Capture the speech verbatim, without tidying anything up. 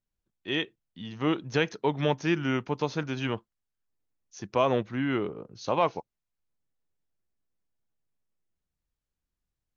et il veut direct augmenter le potentiel des humains. C'est pas non plus, euh, ça va quoi.